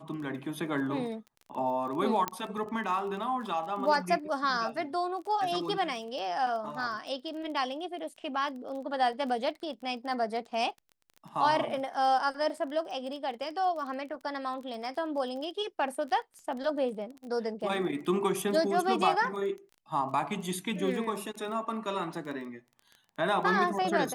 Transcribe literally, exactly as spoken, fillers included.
तुम लड़कियों से कर लो और वही व्हाट्सएप ग्रुप में डाल देना और ज्यादा मतलब व्हाट्सएप हाँ फिर दोनों को एक ही बनाएंगे हाँ एक ही में डालेंगे फिर उसके बाद उनको बता देते हैं बजट कि इतना इतना बजट है और अगर सब लोग एग्री करते हैं तो हमें टोकन अमाउंट लेना है तो हम बोलेंगे कि परसों तक सब लोग भेज देना दो दिन के अंदर तुम क्वेश्चन जो जो भेजेगा हाँ बाकी जिसके जो जो क्वेश्चन है ना अपन कल आंसर करेंगे है ना अपन